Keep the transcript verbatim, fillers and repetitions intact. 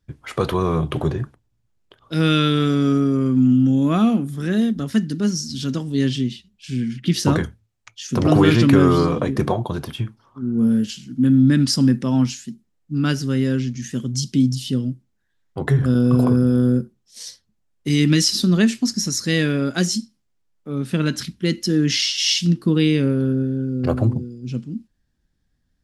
Je sais pas, toi, ton côté. Euh, moi, en vrai, bah en fait, de base, j'adore voyager. Je, je kiffe Ok. ça. Je fais T'as plein beaucoup de voyages voyagé dans avec, ma euh, avec tes vie. parents quand t'étais petit? Ouais, je- même, même sans mes parents, je fais masse voyages. J'ai dû faire dix pays différents. Ok, incroyable. Euh, et ma destination de rêve, je pense que ça serait euh, Asie. Euh, faire la triplette euh, Chine, Corée, Japon? euh, Japon.